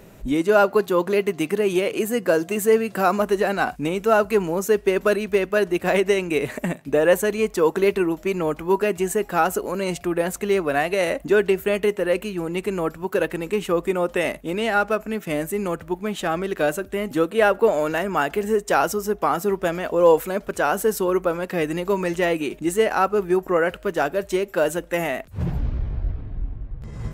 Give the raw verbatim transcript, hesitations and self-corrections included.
ये जो आपको चॉकलेट दिख रही है इसे गलती से भी खा मत जाना, नहीं तो आपके मुंह से पेपर ही पेपर दिखाई देंगे। दरअसल ये चॉकलेट रूपी नोटबुक है जिसे खास उन स्टूडेंट्स के लिए बनाया गया है जो डिफरेंट तरह की यूनिक नोटबुक रखने के शौकीन होते हैं। इन्हें आप अपनी फैंसी नोटबुक में शामिल कर सकते हैं जो कि आपको ऑनलाइन मार्केट से चार सौ से पाँच सौ रुपए में और ऑफलाइन पचास से सौ रुपए में खरीदने को मिल जाएगी, जिसे आप व्यू प्रोडक्ट पर जाकर चेक कर सकते हैं।